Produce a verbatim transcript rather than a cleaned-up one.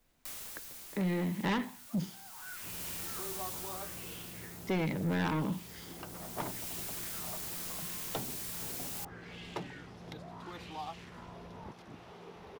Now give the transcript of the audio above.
Eh, eh? Sì, bravo. Just a twist lock.